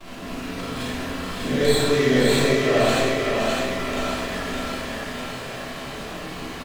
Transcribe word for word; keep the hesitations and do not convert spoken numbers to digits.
Basically,